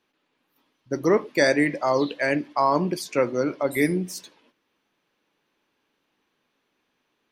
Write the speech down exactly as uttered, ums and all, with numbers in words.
The group carried out an armed struggle against